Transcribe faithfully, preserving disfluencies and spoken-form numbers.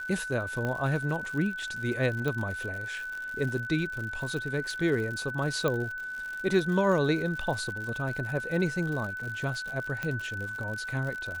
If, therefore, I have not reached the end of my flesh, in the deep and positive experience of my soul, it is morally impossible that I can have anything like a just apprehension of God's character.